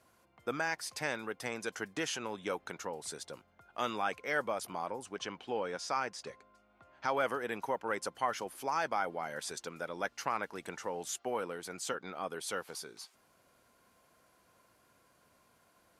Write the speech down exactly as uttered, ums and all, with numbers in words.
The MAX ten retains a traditional yoke control system, unlike Airbus models which employ a side stick. However, it incorporates a partial fly-by-wire system that electronically controls spoilers and certain other surfaces.